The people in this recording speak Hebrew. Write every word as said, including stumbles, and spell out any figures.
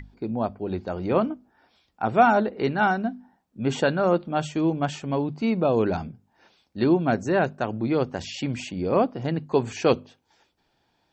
כמו הפרולטריון, אבל אינן משנות משהו משמעותי בעולם. לעומת זה, התרבויות השמשיות הן כובשות.